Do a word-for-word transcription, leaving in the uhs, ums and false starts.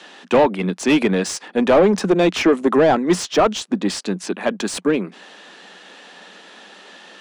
The dog, in its eagerness, and owing to the nature of the ground, misjudged the distance it had to spring.